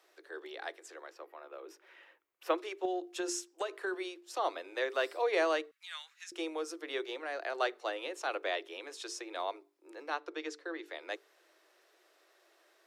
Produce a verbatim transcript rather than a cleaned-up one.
the Kirby. I consider myself one of those. Some people just like Kirby some, and they're like, oh yeah, like, you know, his game was a video game, and I, I like playing it. It's not a bad game. It's just, you know, I'm not the biggest Kirby fan. Like,